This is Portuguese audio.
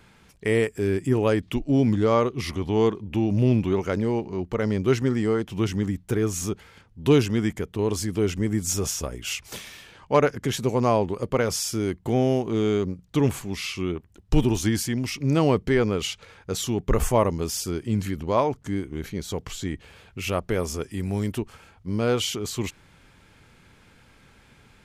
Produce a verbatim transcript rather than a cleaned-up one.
é eleito o melhor jogador do mundo. Ele ganhou o prémio em dois mil e oito, dois mil e treze, dois mil e catorze e dois mil e dezasseis. Ora, Cristiano Ronaldo aparece com eh, trunfos poderosíssimos, não apenas a sua performance individual, que, enfim, só por si já pesa e muito, mas surge